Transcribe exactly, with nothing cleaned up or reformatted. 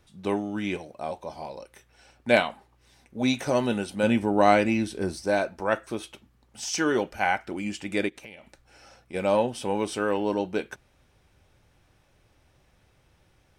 the real alcoholic. Now, we come in as many varieties as that breakfast cereal pack that we used to get at camp. You know, some of us are a little bit